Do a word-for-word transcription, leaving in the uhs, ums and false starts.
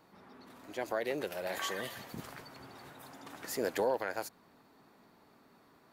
Jump right into that, actually. I seen the door open. I thought